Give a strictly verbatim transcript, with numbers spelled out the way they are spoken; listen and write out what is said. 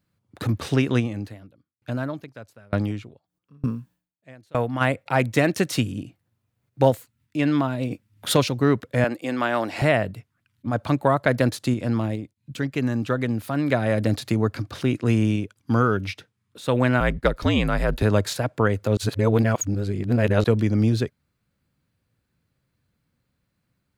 completely in tandem. And I don't think that's that unusual. Mm-hmm. And so my identity, both in my social group and in my own head, my punk rock identity and my drinking and drugging fun guy identity were completely merged. So when I got clean, I had to like separate those. They went out from the Z, and I'd still be the music.